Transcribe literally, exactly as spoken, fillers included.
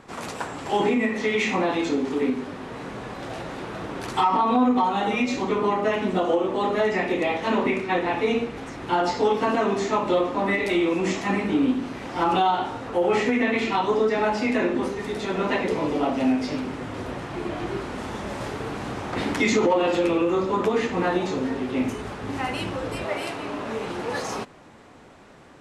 অভিনেত্রী সোনালী চৌধুরী আপামর বাঙালি ছোট পর্দায় কিংবা বড় পর্দায় যাকে দেখার অপেক্ষায় থাকে আজ কলকাতা উৎসব ডট কমের এই অনুষ্ঠানে তিনি আমরা অবশ্যই তাকে স্বাগত জানাচ্ছি, তার উপস্থিতির জন্য তাকে ধন্যবাদ জানাচ্ছি। কিছু বলার জন্য অনুরোধ করবো সোনালী চৌধুরীকে।